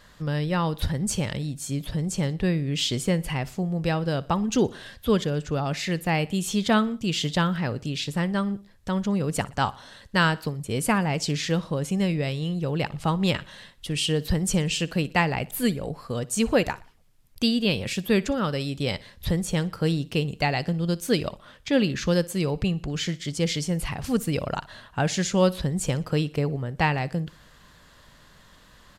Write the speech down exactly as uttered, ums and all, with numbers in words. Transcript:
那么要存钱以及存钱对于实现财富目标的帮助，作者主要是在第七章、第十章还有第十三章当中有讲到。那总结下来，其实核心的原因有两方面，就是存钱是可以带来自由和机会的。第一点也是最重要的一点，存钱可以给你带来更多的自由。这里说的自由并不是直接实现财富自由了，而是说存钱可以给我们带来更多